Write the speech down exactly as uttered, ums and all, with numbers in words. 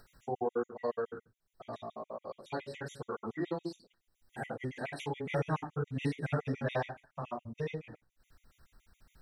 for our uh, flight test for our wheels. Uh, it actually does not produce anything that um, big.